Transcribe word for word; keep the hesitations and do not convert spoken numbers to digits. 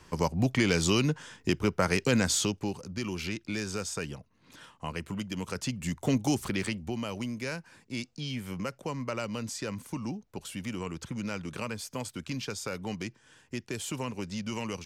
avoir bouclé la zone et préparé un assaut pour déloger les assaillants. En République démocratique du Congo, Frédéric Boma-Winga et Yves Makwambala Mansiam Foulou, poursuivis devant le tribunal de grande instance de Kinshasa à Gombe, étaient ce vendredi devant leur